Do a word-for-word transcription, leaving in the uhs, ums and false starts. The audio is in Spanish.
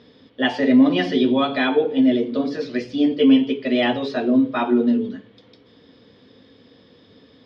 La ceremonia se llevó a cabo en el entonces recientemente creado Salón Pablo Neruda.